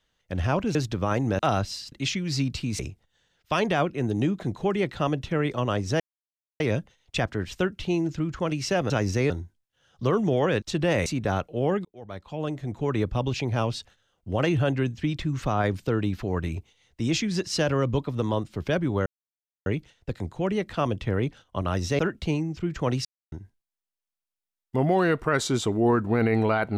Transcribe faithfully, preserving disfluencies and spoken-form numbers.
And how does divine message us issues et cetera? Find out in the New Concordia Commentary on Isaiah, chapters thirteen through twenty-seven. Isaiah. Learn more at today dot org or by calling Concordia Publishing House one eight hundred, three two five, three oh four oh. The Issues Etc. Book of the Month for February, the Concordia Commentary on Isaiah thirteen through twenty-seven. Memoria Press's award-winning Latin